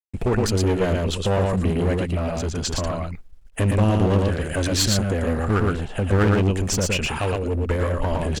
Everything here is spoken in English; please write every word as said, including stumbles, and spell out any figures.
importance of the event was far from being recognized at this time, and Bob Loveday, as he sat there and heard it, had very little conception how it would bear upon his